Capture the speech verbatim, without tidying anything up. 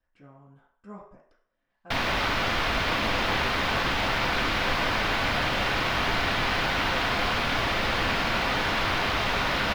Drone, drop it. Uh